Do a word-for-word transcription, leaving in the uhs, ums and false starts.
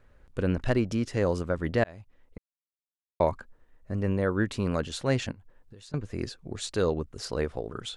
but in the petty details of every day, in talk, and in their routine legislation, their sympathies were still with the slaveholders.